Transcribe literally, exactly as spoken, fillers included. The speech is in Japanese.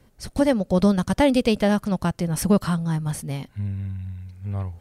そこでもこうどんな方に出ていただくのかっていうのはすごい考えますね。うーん、なるほ